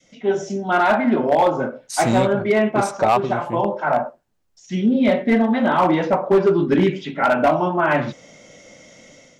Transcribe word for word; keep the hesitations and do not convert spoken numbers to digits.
assim, maravilhosa. Sim, aquela ambientação do Japão, enfim. Cara, sim, é fenomenal. E essa coisa do drift, cara, dá uma magia